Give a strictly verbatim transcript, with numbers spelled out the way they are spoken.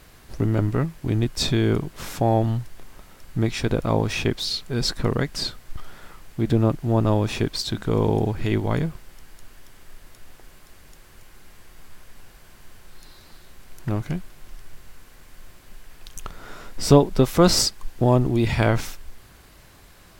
remember we need to form, make sure that our shapes is correct. We do not want our shapes to go haywire. Okay. So the first one we have